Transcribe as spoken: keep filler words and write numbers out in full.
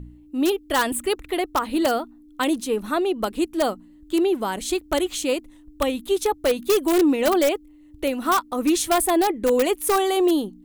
मी ट्रान्स्क्रिप्टकडे पाहिलं आणि जेव्हा मी बघितलं की मी वार्षिक परीक्षेत पैकीच्या पैकी गुण मिळवलेत तेव्हा अविश्वासानं डोळेच चोळले मी.